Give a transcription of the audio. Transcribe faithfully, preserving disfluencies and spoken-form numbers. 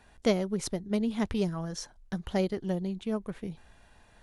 There we spent many happy hours and played at learning geography.